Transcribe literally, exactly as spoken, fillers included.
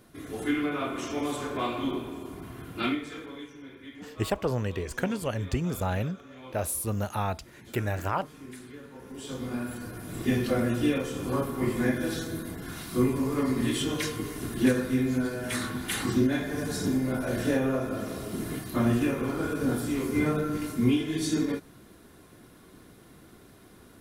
Ich habe da so eine Idee. Es könnte so ein Ding sein, dass so eine Art Generator.